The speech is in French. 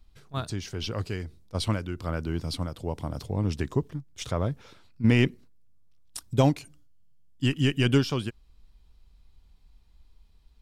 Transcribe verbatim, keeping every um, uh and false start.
Ouais. Tu sais, je fais, OK, attention à la deux, prends la deux, attention à la trois, prends la trois. Là, je découpe, là, je travaille. Mais, donc, il y, y, y a deux choses.